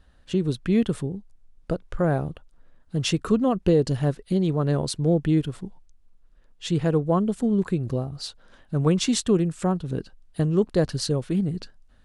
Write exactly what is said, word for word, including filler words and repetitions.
She was beautiful, but proud, and she could not bear to have anyone else more beautiful. She had a wonderful looking-glass, and when she stood in front of it and looked at herself in it,